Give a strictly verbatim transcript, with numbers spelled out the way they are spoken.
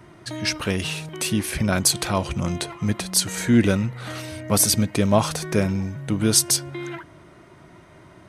Gespräch tief hineinzutauchen und mitzufühlen, was es mit dir macht, denn du wirst